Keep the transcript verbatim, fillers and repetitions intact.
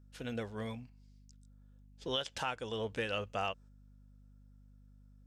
in the room. So let's talk a little bit about